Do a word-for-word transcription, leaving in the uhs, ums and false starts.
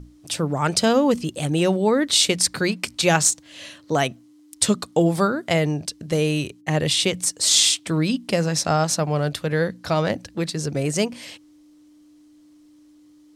Toronto with the Emmy Awards, Schitt's Creek just like took over and they had a Schitt's streak, as I saw someone on Twitter comment, which is amazing.